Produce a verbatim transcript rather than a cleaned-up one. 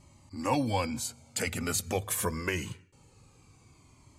No one's taking this book from me.